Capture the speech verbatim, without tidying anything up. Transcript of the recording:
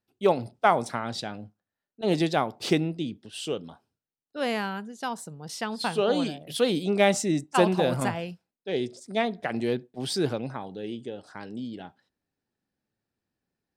用倒插香，那个就叫天地不顺嘛。对啊，这叫什么相反过来？所以所以应该是真的哈，对，应该感觉不是很好的一个含义啦。